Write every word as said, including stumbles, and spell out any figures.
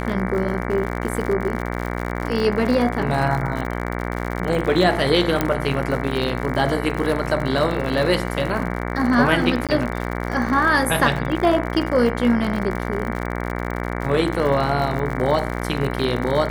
Friend को या फिर किसी को भी, तो ये बढ़िया था। हाँ नहीं बढ़िया था, एक नंबर थी। मतलब ये दादाजी पूरे मतलब लव लवेश थे ना, रोमांटिक मतलब हाँ शायरी टाइप की पोएट्री उन्होंने लिखी है। वही तो हाँ, वो बहुत अच्छी लिखी है, बहुत